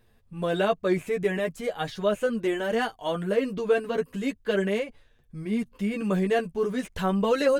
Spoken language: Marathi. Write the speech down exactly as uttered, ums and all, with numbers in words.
मला पैसे देण्याचे आश्वासन देणाऱ्या ऑनलाइन दुव्यांवर क्लिक करणे मी तीन महिन्यांपूर्वीच थांबवले होते.